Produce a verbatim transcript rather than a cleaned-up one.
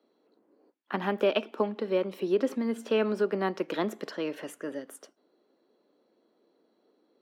Anhand der Eckpunkte werden für jedes Ministerium sogenannte Grenzbeträge festgesetzt.